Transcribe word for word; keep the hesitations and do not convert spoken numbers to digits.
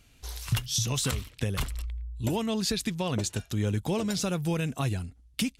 Soseittele. Luonnollisesti valmistettu jo yli kolmensadan vuoden ajan.